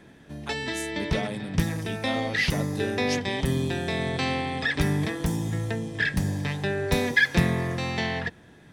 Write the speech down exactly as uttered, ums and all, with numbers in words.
Angst mit deinem Kriegerschattenspiel.